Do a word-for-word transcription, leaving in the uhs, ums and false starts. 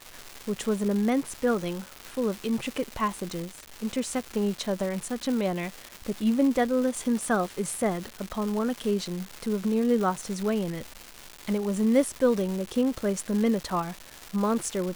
which was an immense building full of intricate passages, intersecting each other in such a manner that even Daedalus himself is said, upon one occasion, to have nearly lost his way in it. And it was in this building the king placed the Minotaur, a monster with